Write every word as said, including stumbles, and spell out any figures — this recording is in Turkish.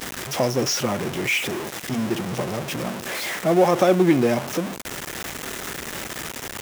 fazla ısrar ediyor işte indirim falan filan. Ben bu hatayı bugün de yaptım.